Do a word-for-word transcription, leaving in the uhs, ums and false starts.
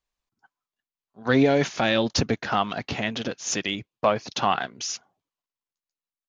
Rio failed to become a candidate city both times.